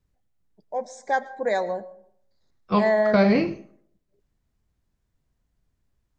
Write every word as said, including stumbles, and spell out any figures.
obcecado por ela. Ok.